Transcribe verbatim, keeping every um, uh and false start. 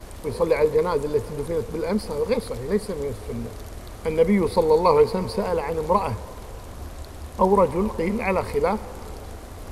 ويصلي على الجنازة التي دفنت بالأمس، هذا غير صحيح، ليس من السنة. النبي صلى الله عليه وسلم سأل عن امرأة أو رجل، قيل على خلاف